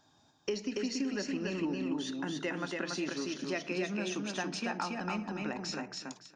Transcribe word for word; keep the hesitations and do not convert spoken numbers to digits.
És difícil definir l'humus en termes precisos, ja que és una substància altament complexa.